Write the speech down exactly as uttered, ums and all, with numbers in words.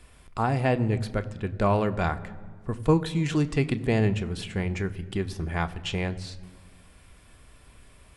I hadn't expected a dollar back, for folks usually take advantage of a stranger if he gives them half a chance.